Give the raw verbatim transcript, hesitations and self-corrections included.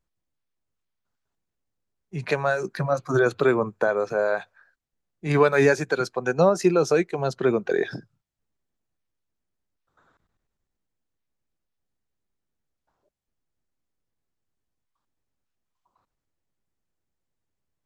¿Y qué más, qué más podrías preguntar? O sea, y bueno, ya si te responde, no, sí lo soy, ¿qué más preguntarías?